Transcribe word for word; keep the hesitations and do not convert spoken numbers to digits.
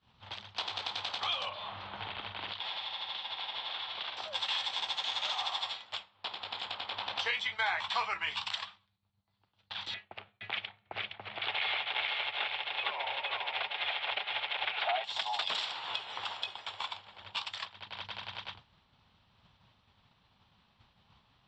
Changing mag, cover me.